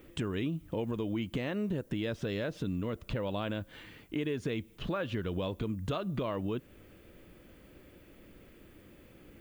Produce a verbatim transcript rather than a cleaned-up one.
victory over the weekend at the S A S in North Carolina. It is a pleasure to welcome Doug Garwood.